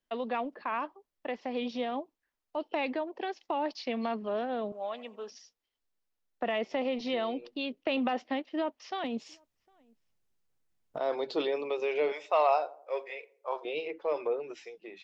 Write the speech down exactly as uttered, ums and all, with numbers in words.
alugar um carro para essa região ou pega um transporte, uma van, um ônibus para essa região Sim. que tem bastantes opções. Ah, é muito lindo, mas eu já ouvi falar alguém, alguém reclamando assim que